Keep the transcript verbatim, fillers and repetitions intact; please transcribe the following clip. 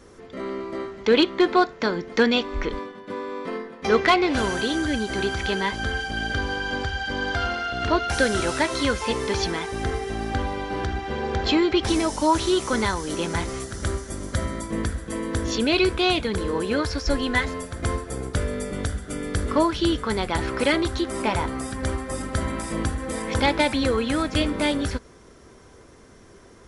ドリップポットウッドネック。ろ過布をリングに取り付けます。ポットにろ過器をセットします。中挽きのコーヒー粉を入れます。湿る程度にお湯を注ぎます。コーヒー粉が膨らみきったら、再びお湯を全体に注ぎます。